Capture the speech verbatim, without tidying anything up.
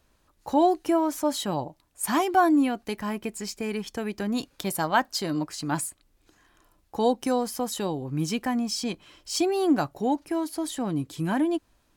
公共訴訟、裁判によって解決している人々に今朝は注目します。公共訴訟を身近にし、市民が公共訴訟に気軽に